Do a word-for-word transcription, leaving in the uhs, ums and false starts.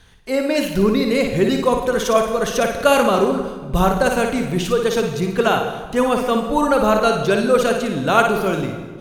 M S धोनीने helicopter शॉटवर षटकार मारून भारतासाठी विश्वचषक जिंकला तेव्हा संपूर्ण भारतात जल्लोषाची लाट उसळली.